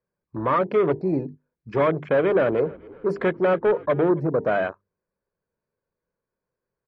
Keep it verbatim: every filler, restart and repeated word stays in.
मां के वकील जॉन ट्रेवेना ने इस घटना को अबोध्य बताया।